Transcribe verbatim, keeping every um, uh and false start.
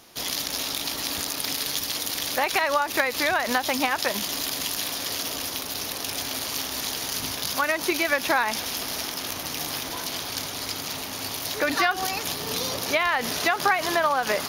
That guy walked right through it and nothing happened. Why don't you give it a try? Go jump. Yeah, jump right in the middle of it.